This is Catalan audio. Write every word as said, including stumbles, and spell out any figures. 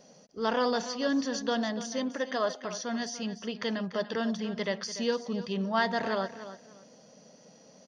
Les relacions es donen sempre que les persones s'impliquen en patrons d'interacció continuada relativa.